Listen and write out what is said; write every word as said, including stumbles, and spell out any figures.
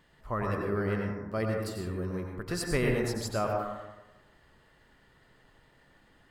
party that we were invited to, and we participated in some stuff.